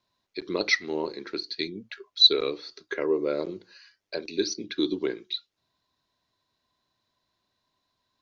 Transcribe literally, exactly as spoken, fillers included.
It much more interesting to observe the caravan and listen to the wind.